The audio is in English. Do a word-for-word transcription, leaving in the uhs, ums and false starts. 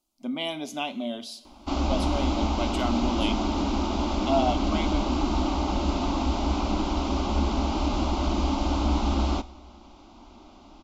The Man in His Nightmares, Wes Craven, by John Woolley. Uh, Craven.